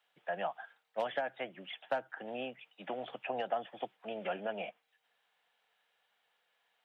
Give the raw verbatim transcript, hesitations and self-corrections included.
있다며 러시아 제육십사 근위이동소총여단 소속 군인 열 명에